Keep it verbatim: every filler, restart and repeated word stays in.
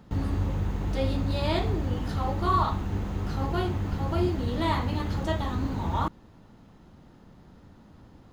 ใจเย็นๆเขาก็เขาก็เขาก็อย่างนี้แหละไม่งั้นเขาจะดังหรอ